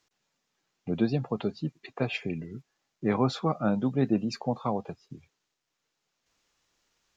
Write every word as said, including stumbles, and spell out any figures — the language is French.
Le deuxième prototype est achevé le et reçoit un doublé d'hélice contrarotative.